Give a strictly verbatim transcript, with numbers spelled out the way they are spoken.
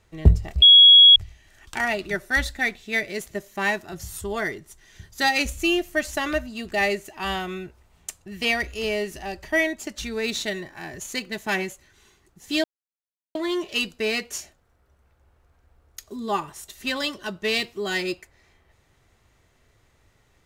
into eight. All right, your first card here is the Five of Swords. So I see for some of you guys, um, there is a current situation uh, signifies feeling a bit lost, feeling a bit like